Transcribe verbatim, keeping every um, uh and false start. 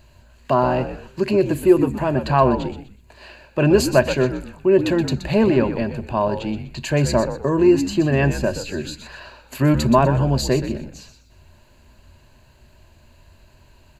by looking at the field of primatology. But in this lecture, we're going to turn to paleoanthropology to trace our earliest human ancestors through to modern Homo sapiens.